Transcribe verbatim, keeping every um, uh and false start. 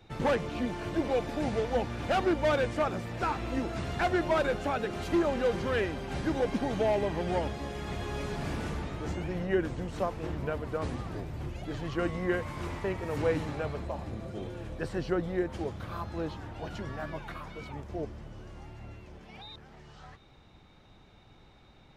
break you. You're going to prove them wrong. Everybody that tried to stop you, everybody that tried to kill your dream, you're going to prove all of them wrong. This is the year to do something you've never done before. This is your year to think in a way you've never thought before. This is your year to accomplish what you've never accomplished before.